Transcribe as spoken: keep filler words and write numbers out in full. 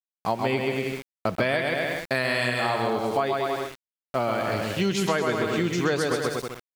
I'll make a bag, and I will fight uh, a huge fight with a huge risk with